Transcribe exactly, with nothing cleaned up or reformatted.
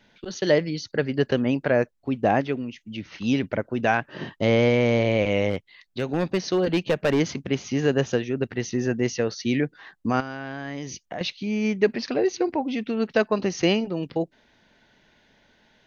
que você leve isso para a vida também, para cuidar de algum tipo de filho, para cuidar eh, de alguma pessoa ali que apareça e precisa dessa ajuda, precisa desse auxílio. Mas acho que deu para esclarecer um pouco de tudo que está acontecendo, um pouco